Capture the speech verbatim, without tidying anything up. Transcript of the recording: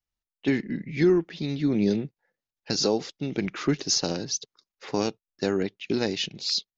The European Union has often been criticized for their regulations.